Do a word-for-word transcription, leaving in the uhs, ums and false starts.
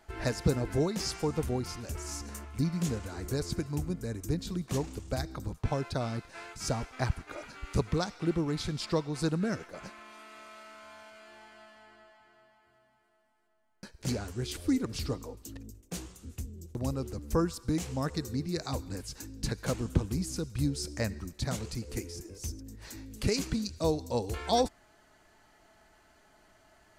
has been a voice for the voiceless, leading the divestment movement that eventually broke the back of apartheid South Africa, the black liberation struggles in America, the Irish freedom struggle, one of the first big market media outlets to cover police abuse and brutality cases. K P O O also